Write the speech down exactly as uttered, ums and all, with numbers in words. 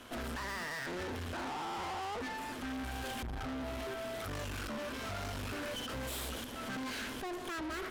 Pertama